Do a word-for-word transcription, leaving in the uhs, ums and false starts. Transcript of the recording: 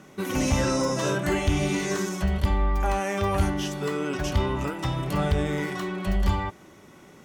Feel the breeze. I watch the children play.